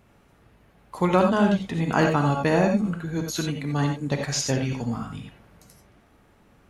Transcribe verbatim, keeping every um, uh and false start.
Colonna liegt in den Albaner Bergen und gehört zu den Gemeinden der Castelli Romani.